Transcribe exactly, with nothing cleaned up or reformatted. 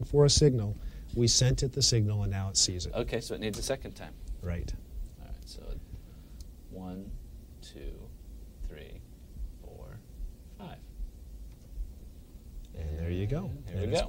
for a signal. We sent it the signal, and now it sees it. Okay, so it needs a second time. Right. All right, so one, two, three, four, five. And there you go. Here we go.